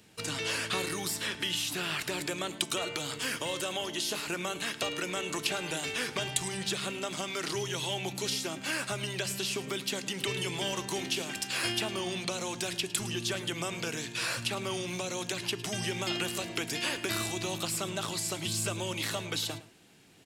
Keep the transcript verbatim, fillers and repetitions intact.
هر روز بیشتر درد من تو قلبم، آدمای شهر من قبر من رو کندن. من تو این جهنم همه رویه هامو کشتم، همین دستشو ول کردیم دنیا ما رو گم کرد. کم اون برادر که توی جنگ من بره، کم اون برادر که بوی معرفت بده. به خدا قسم نخواستم هیچ زمانی خم بشم.